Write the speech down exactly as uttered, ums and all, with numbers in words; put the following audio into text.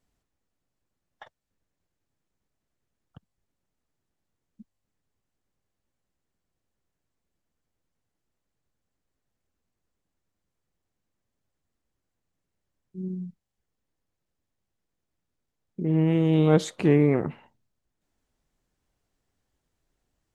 Hum, acho que